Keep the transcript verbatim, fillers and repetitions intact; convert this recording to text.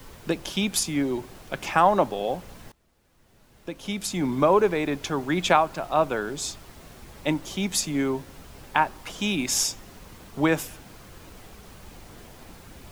that keeps you accountable, that keeps you motivated to reach out to others, and keeps you at peace with